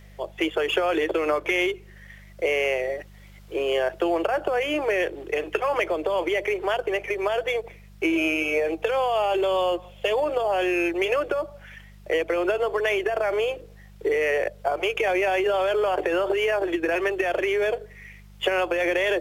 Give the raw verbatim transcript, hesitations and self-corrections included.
Sí, soy yo, le hice un ok. Eh, y estuvo un rato ahí, me entró, me contó, vi a Chris Martin, es Chris Martin, y entró a los segundos, al minuto, eh, preguntando por una guitarra a mí, eh, a mí que había ido a verlo hace dos días, literalmente a River. Yo no lo podía creer,